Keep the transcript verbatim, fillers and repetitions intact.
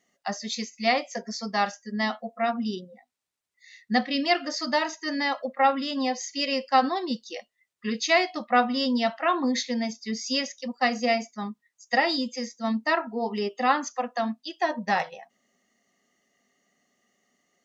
осуществляется государственное управление. Например, государственное управление в сфере экономики включает управление промышленностью, сельским хозяйством, строительством, торговлей, транспортом и так далее.